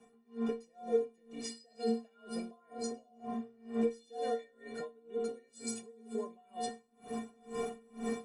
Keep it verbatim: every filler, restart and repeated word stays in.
The tail is fifty-seven thousand miles long. The center area, called the nucleus, is three to four miles across.